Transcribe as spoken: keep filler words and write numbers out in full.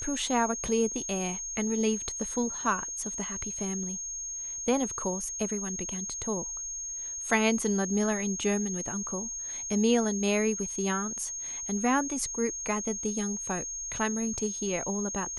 April shower cleared the air and relieved the full hearts of the happy family. Then, of course, everyone began to talk. Franz and Ludmilla in German with Uncle, Emil and Mary with the aunts, and round this group gathered the young folk, clamouring to hear all about